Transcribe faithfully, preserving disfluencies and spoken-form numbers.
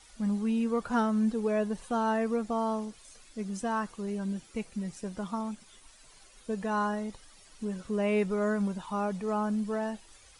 when we were come to where the thigh revolves exactly on the thickness of the haunch, the guide, with labor and with hard-drawn breath,